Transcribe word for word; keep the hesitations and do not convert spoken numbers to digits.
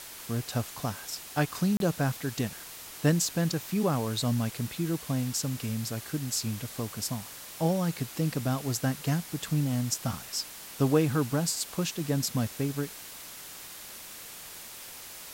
for a tough class. I cleaned up after dinner, then spent a few hours on my computer playing some games I couldn't seem to focus on. All I could think about was that gap between Anne's thighs, the way her breasts pushed against my favorite